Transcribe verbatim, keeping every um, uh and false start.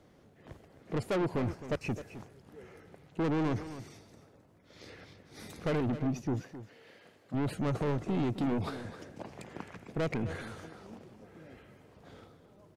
Простав ухо, торчит. Вот он. Парень поместился. Ну, смахнул и я кинул. Ратлин.